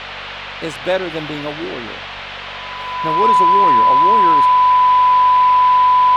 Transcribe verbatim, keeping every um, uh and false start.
is better than being a warrior. Now, what is a warrior? A warrior is